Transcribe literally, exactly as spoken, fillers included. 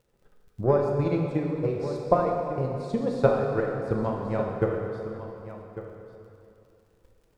was leading to a spike in suicide rates among young girls.